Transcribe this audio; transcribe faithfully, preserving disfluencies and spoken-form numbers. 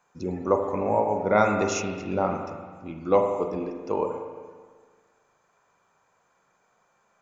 di un blocco nuovo, grande e scintillante, il blocco del lettore.